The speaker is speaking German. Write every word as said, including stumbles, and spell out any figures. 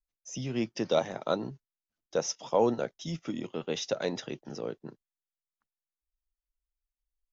Sie regte daher an, dass Frauen aktiv für ihre Rechte eintreten sollten.